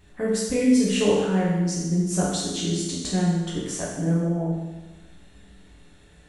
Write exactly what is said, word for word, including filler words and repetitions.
Her experience of short hirings had been such that she was determined to accept no more.